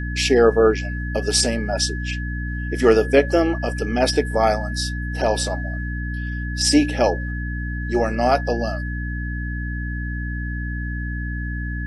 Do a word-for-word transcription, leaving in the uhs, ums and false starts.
share version of the same message. If you're the victim of domestic violence, tell someone. Seek help. You are not alone.